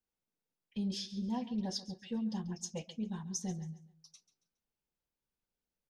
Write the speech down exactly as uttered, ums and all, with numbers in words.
In China ging das Opium damals weg wie warme Semmeln.